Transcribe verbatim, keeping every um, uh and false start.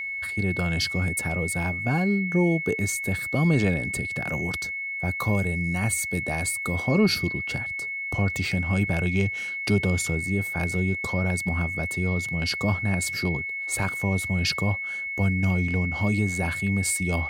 اخیر دانشگاه طراز اول رو به استخدام جننتک در آورد و کار نصب دستگاه ها رو شروع کرد. پارتیشن هایی برای جداسازی فضای کار از محوطه آزمایشگاه نصب شد. سقف آزمایشگاه با نایلون های ضخیم سیاه